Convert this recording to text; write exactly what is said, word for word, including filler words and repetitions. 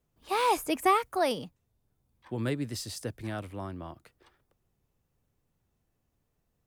Yes, exactly. Well, maybe this is stepping out of line, Mark.